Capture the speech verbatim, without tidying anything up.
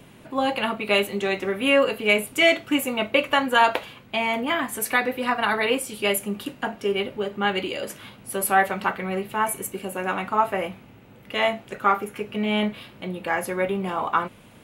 look, and I hope you guys enjoyed the review. If you guys did, please give me a big thumbs up, and yeah, subscribe if you haven't already so you guys can keep updated with my videos. So sorry if I'm talking really fast, it's because I got my coffee. Okay, the coffee's kicking in and you guys already know I'm